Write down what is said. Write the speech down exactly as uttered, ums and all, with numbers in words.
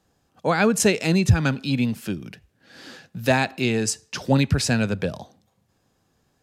Or I would say anytime I'm eating food, that is twenty percent of the bill.